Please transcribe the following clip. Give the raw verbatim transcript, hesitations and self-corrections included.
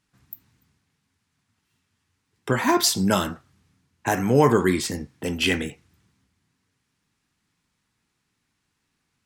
Perhaps none had more of a reason than Jimmy.